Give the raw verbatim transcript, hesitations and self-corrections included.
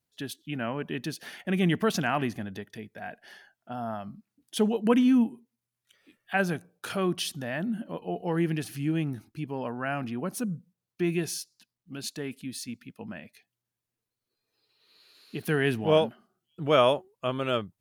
just, you know, it, it just, and again, your personality is going to dictate that. Um, so what, what do you, as a coach then, or, or even just viewing people around you, what's the biggest mistake you see people make? If there is one. Well, well, I'm going to